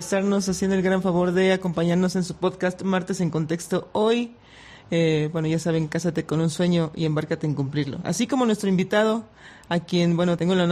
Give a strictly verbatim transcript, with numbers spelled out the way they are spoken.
estarnos haciendo el gran favor de acompañarnos en su podcast Martes en Contexto hoy. Eh, bueno, ya saben, cásate con un sueño y embárcate en cumplirlo. Así como nuestro invitado, a quien, bueno, tengo la